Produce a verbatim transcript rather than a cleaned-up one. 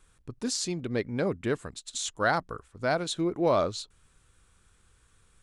but this seemed to make no difference to Scrapper, for that is who it was.